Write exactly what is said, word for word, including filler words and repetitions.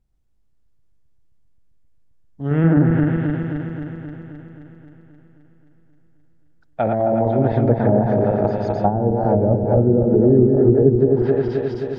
انا ما اظنش ان ده كان هيحصل اساسا. انا عارف انا قبل ايه.